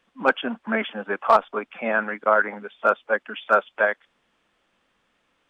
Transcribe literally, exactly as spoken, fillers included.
much information as they possibly can regarding the suspect or suspects.